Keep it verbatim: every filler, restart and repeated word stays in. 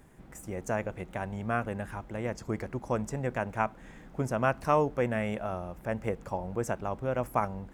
เสียใจกับเหตุการณ์นี้มากเลยนะครับและอยากจะคุยกับทุกคนเช่นเดียวกันครับคุณสามารถเข้าไปในแฟนเพจของบริษัทเราเพื่อรับฟัง